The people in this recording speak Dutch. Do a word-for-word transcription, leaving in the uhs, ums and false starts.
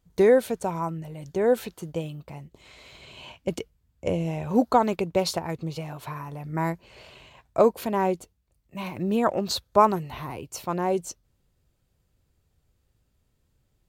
Durven te handelen, durven te denken. Het, uh, hoe kan ik het beste uit mezelf halen? Maar ook vanuit nou ja, meer ontspannenheid. Vanuit